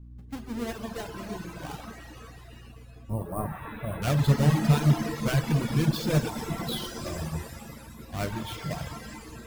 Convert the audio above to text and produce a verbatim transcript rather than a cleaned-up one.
people who haven't gotten a movie wow. Oh, wow. Oh, that was a long time back in the mid seventies. Um, I was like